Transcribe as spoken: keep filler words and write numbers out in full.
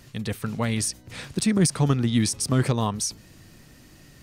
in different ways. The two most commonly used smoke alarms.